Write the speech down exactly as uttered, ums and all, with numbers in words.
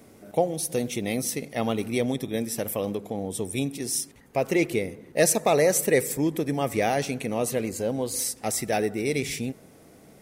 constantinense. É uma alegria muito grande estar falando com os ouvintes. Patrick, essa palestra é fruto de uma viagem que nós realizamos à cidade de Erechim.